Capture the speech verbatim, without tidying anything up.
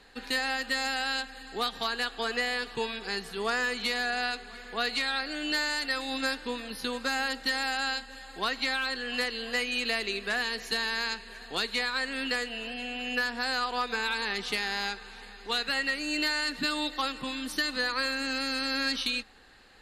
وخلقناكم أزواجا وجعلنا نومكم سباتا وجعلنا الليل لباسا وجعلنا النهار معاشا وبنينا فوقكم سبعا شدادا